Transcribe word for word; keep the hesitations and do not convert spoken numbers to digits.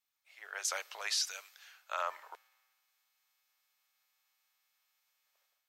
here as I place them. Um,